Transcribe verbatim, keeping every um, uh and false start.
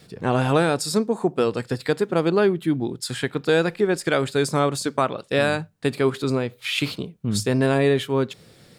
Ale hele, já co jsem pochopil, tak teďka ty pravidla YouTube, což jako to je taky věc, která už tady s námi prostě pár let je, teďka už to znají všichni. Prostě nenajdeš